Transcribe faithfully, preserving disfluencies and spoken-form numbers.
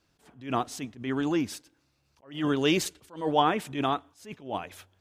Do not seek to be released. Are you released from a wife? Do not seek a wife.